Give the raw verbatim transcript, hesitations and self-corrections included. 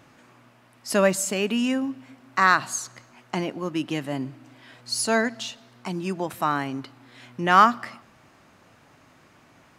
So I say to you, ask, and it will be given. Search, and you will find. Knock,